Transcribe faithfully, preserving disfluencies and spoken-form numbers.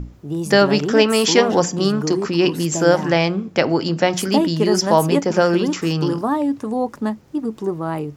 The reclamation was meant to create reserve land that would eventually be used for military training.